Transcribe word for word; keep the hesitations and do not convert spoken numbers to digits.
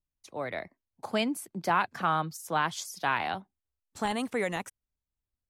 order. Quince.com slash style. Planning for your next